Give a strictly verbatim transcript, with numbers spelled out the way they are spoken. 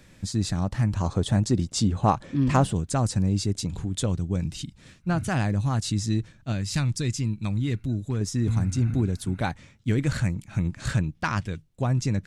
是想要探讨河川治理计划它所造成的一些紧箍咒的问题、嗯、那再来的话其实呃，像最近农业部或者是环境部的主改、嗯、有一个很很很大的关键的